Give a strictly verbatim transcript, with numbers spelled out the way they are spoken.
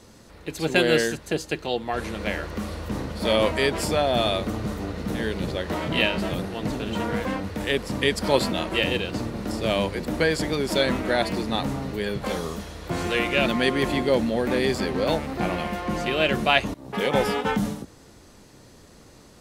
It's within where, the statistical margin of error. So it's uh, here in a second. Yeah, so one's finishing right. It's it's close enough. Yeah, it is. So it's basically the same. Grass does not wither. So there you go. And then maybe if you go more days, it will. I don't know. See you later. Bye. Toodles.